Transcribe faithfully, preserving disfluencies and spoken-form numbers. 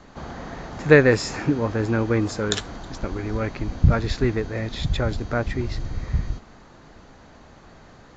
Today there's, well there's no wind, so it's not really working, but I just leave it there, just charge the batteries.